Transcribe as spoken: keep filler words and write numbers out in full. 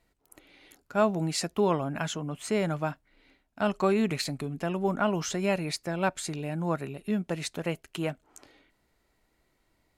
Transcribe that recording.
Kaupungissa tuolloin asunut Zenova alkoi yhdeksänkymmentäluvun alussa järjestää lapsille ja nuorille ympäristöretkiä,